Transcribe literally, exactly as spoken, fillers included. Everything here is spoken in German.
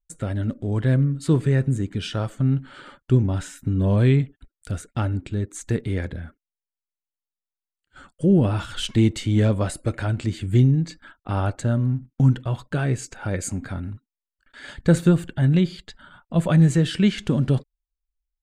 deinen Odem, so werden sie geschaffen, du machst neu das Antlitz der Erde. Ruach steht hier, was bekanntlich Wind, Atem und auch Geist heißen kann. Das wirft ein Licht auf eine sehr schlichte und doch